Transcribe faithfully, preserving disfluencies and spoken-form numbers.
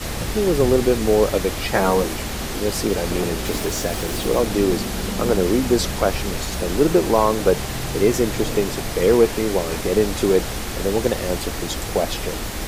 it was a little bit more of a challenge. You'll see what I mean in just a second. So what I'll do is I'm going to read this question. It's just a little bit long, but it is interesting, so bear with me while I get into it, and then we're going to answer his question.